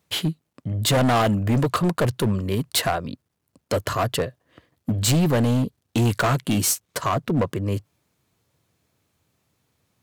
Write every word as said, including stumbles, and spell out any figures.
हि जनान् विमुखं कर्तुं नेच्छामि, तथा च जीवने एकाकी स्थातुमपि ने